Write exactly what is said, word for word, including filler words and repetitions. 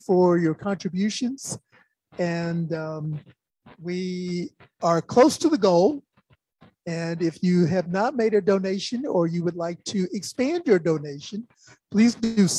for your contributions. And um, we are close to the goal. And if you have not made a donation or you would like to expand your donation, please do so.